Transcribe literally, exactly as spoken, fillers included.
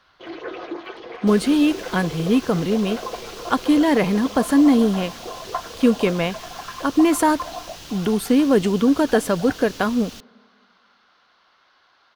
مجھے ایک اندھیرے کمرے میں اکیلا رہنا پسند نہیں ہے کیونکہ میں اپنے ساتھ دوسرے وجودوں کا تصور کرتا ہوں۔